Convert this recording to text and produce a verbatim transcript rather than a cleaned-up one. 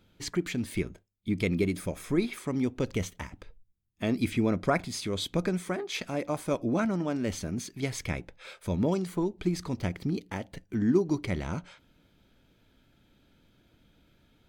description field. You can get it for free from your podcast app. And if you want to practice your spoken French, I offer one-on-one lessons via Skype. For more info, please contact me at logocala